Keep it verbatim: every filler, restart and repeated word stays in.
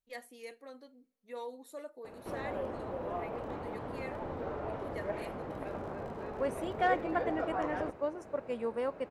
y así de pronto yo uso lo que voy a usar y lo arreglo cuando yo quiero y pues ya tengo. Pues sí, cada quien va a tener que tener sus cosas porque yo veo que